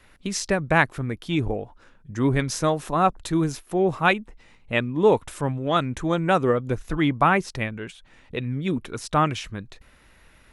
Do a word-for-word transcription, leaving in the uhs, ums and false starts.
He stepped back from the keyhole, drew himself up to his full height, and looked from one to another of the three bystanders in mute astonishment.